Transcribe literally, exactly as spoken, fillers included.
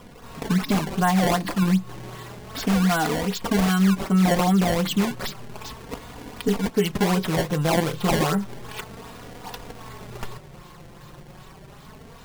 If I had some, some uh, cream, some metal embellishments. This is pretty cool. It's like a velvet floor.